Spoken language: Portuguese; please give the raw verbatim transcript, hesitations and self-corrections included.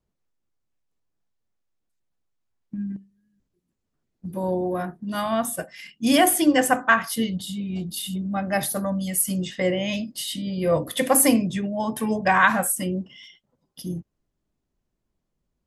Boa, nossa. E assim, dessa parte de, de uma gastronomia assim diferente, ou, tipo assim, de um outro lugar assim, que